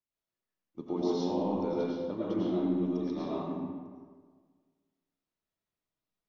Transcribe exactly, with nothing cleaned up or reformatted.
The boy saw that every time the sun